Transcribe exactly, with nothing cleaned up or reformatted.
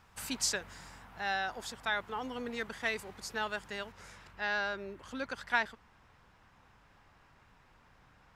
fietsen uh, of zich daar op een andere manier begeven op het snelwegdeel. Uh, gelukkig krijgen we